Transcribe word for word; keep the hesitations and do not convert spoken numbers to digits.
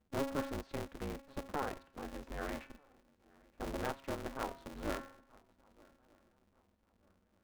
No person seemed to be surprised by his narration, and the master of the house observed,